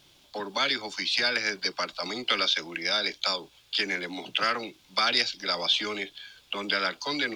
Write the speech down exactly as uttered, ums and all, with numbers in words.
por varios oficiales del Departamento de la Seguridad del Estado, quienes le mostraron varias grabaciones donde Alarcón denunció